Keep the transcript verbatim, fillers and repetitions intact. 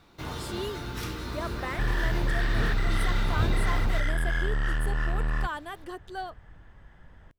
शी, या बँक मॅनेजरने तिचा कान साफ करण्यासाठी तिचं बोट कानात घातलं.